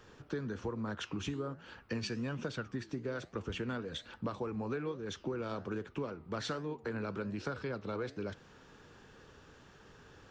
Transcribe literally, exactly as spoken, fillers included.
de forma exclusiva enseñanzas artísticas profesionales bajo el modelo de escuela proyectual basado en el aprendizaje a través de las